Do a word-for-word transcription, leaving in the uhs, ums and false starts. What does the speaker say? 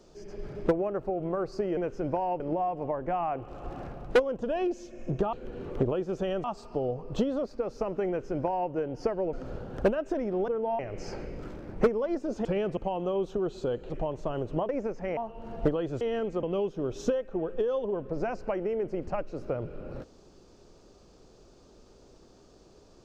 the wonderful mercy and that's involved in love of our God. Well, in today's gospel, he lays his hands on the gospel. Jesus does something that's involved in several, and that's that he lays his hands. He lays his hands upon those who are sick, upon Simon's mother. He lays his hands. He lays his hands upon those who are sick, who are ill, who are possessed by demons. He touches them.